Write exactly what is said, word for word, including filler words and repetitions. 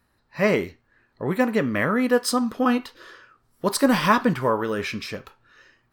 Hey, are we gonna get married at some point? What's gonna happen to our relationship?